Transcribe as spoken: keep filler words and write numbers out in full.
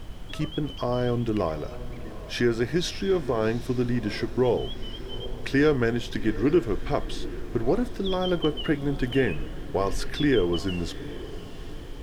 Keep an eye on Delilah. She has a history of vying for the leadership role. Cleo managed to get rid of her pups, but what if Delilah got pregnant again whilst Cleo was in this